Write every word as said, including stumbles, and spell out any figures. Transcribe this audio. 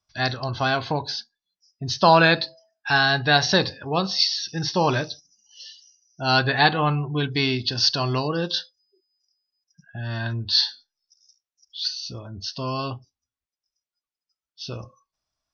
add on Firefox, install it, and that's it. Once you install it, uh, the add-on will be just downloaded, and so install. So